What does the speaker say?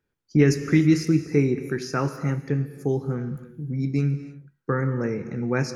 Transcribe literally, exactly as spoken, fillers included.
He has previously played for Southampton, Fulham, Reading, Burnley and West